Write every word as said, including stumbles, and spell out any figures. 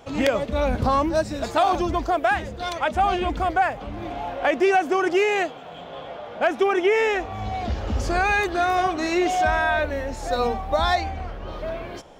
Yeah. Come. I told you it was gonna come back. I told you it was gonna come back. Hey, D, let's do it again. Let's do it again. So don't be shining so bright.